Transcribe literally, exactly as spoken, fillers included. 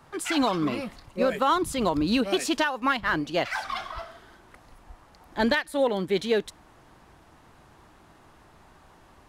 Advancing on me. You're right. advancing on me. You right. hit it out of my hand, yes. And that's all on video.